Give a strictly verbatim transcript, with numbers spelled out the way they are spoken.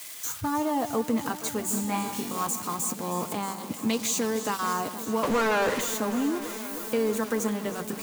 try to open it up to as many people as possible and make sure that what we're showing is representative of the